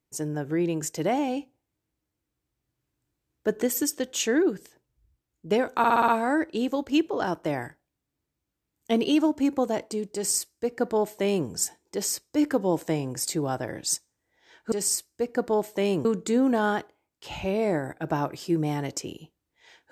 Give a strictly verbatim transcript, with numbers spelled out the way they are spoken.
in the readings today. But this is the truth. There are evil people out there. And evil people that do despicable things, despicable things to others, who despicable things, who do not care about humanity,